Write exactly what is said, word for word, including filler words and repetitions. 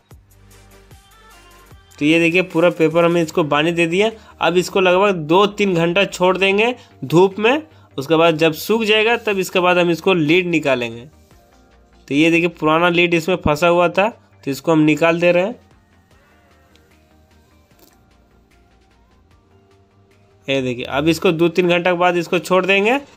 तो ये देखिए पूरा पेपर हमने इसको पानी दे दिया। अब इसको लगभग दो तीन घंटा छोड़ देंगे धूप में। उसके बाद जब सूख जाएगा तब इसके बाद हम इसको लीड निकालेंगे। तो ये देखिए पुराना लीड इसमें फंसा हुआ था, तो इसको हम निकाल दे रहे हैं। ये देखिए अब इसको दो तीन घंटा के बाद इसको छोड़ देंगे।